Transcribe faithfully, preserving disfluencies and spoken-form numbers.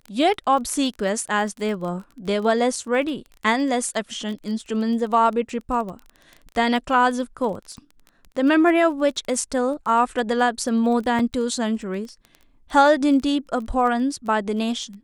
Yet obsequious as they were, they were less ready and less efficient instruments of arbitrary power than a class of courts, the memory of which is still, after the lapse of more than two centuries, held in deep abhorrence by the nation.